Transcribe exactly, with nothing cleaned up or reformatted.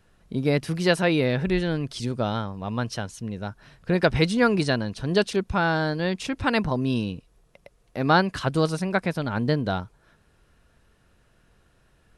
이게 두 기자 사이에 흐르는 기류가 만만치 않습니다. 그러니까 배준영 기자는 전자출판을 출판의 범위에만 가두어서 생각해서는 안 된다.